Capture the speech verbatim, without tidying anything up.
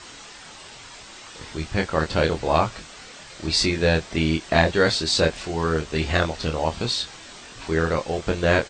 If we pick our title block, we see that the address is set for the Hamilton office. If we were to open that